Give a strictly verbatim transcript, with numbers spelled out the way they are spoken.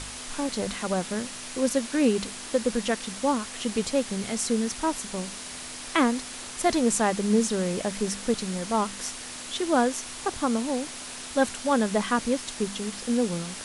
Parted, however, it was agreed that the projected walk should be taken as soon as possible, and, setting aside the misery of his quitting their box, she was, upon the whole, left one of the happiest creatures in the world.